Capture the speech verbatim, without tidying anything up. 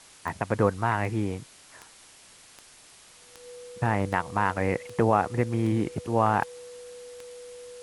อาจสัปดนมากเลยพี่ใช่หนักมากเลยตัวมันจะมีตัว